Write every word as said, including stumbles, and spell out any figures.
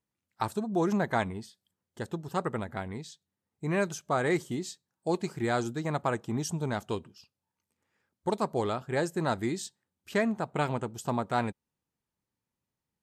Αυτό που μπορείς να κάνεις και αυτό που θα έπρεπε να κάνεις είναι να τους παρέχεις ό,τι χρειάζονται για να παρακινήσουν τον εαυτό τους. Πρώτα απ' όλα χρειάζεται να δεις ποια είναι τα πράγματα που σταματάνε